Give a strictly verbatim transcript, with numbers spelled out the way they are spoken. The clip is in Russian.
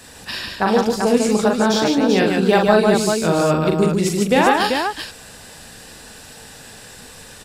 Потому что в зависимых отношениях я боюсь э, быть без тебя.